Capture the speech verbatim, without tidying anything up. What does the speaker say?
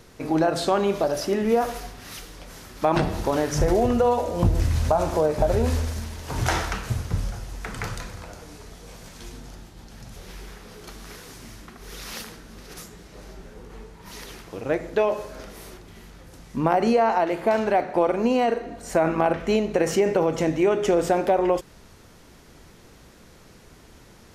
Auricular Sony para Silvia. Vamos con el segundo, un banco de jardín. Correcto. María Alejandra Cornier, San Martín trescientos ochenta y ocho de San Carlos.